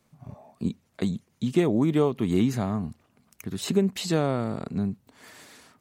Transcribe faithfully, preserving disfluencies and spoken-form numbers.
어, 이, 이, 이게 오히려 또 예의상 그래도 식은 피자는